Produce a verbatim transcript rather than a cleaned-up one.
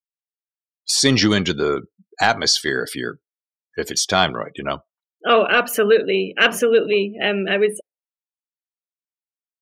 sends you into the atmosphere if you're if it's timed right, you know? Oh, absolutely. Absolutely. Um, I was